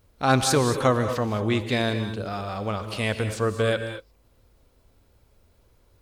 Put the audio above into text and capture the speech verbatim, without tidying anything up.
I'm still recovering from my weekend. Uh, I went out camping for a bit.